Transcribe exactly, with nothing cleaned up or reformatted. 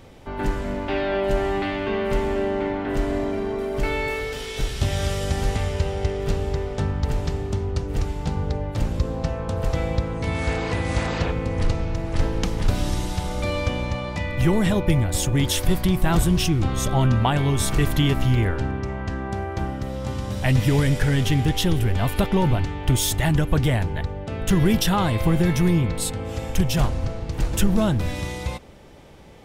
You're helping us reach fifty thousand shoes on Milo's fiftieth year. And you're encouraging the children of Tacloban to stand up again, to reach high for their dreams, to jump, to run,